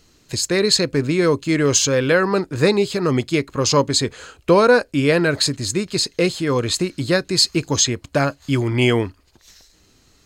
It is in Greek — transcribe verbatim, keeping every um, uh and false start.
Καθυστέρησε επειδή ο κύριος Λέρμαν δεν είχε νομική εκπροσώπηση. Τώρα η έναρξη της δίκης έχει οριστεί για τις είκοσι επτά Ιουνίου.